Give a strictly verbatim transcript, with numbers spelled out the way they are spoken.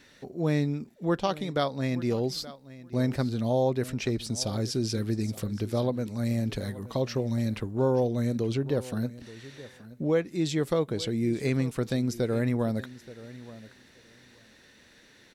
When we're talking about land deals, land comes in all different shapes and sizes, everything from development land to agricultural land to rural land. Those are different. What is your focus? Are you aiming for things that are anywhere on the